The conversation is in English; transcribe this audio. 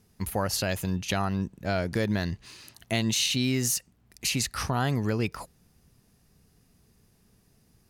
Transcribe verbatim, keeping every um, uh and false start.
Forsythe and John uh, Goodman, and she's she's crying really. Qu-